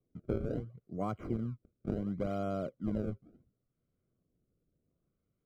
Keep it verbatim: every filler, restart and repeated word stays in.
watching, and, uh, you know,